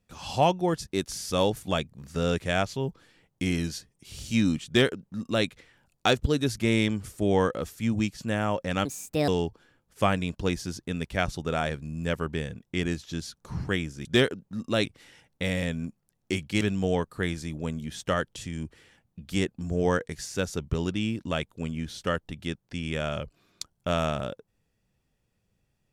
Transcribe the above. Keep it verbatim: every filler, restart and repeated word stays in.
Hogwarts itself, like the castle, is huge. There, like, I've played this game for a few weeks now, and I'm still finding places in the castle that I have never been. It is just crazy. There, like, and it gets even more crazy when you start to get more accessibility, like when you start to get the uh, uh,